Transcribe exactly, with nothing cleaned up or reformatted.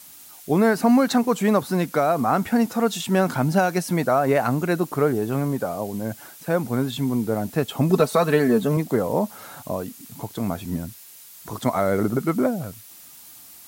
오늘 선물 창고 주인 없으니까 마음 편히 털어주시면 감사하겠습니다. 예, 안 그래도 그럴 예정입니다. 오늘 사연 보내주신 분들한테 전부 다 쏴드릴 예정이고요. 어, 걱정 마시면 걱정 아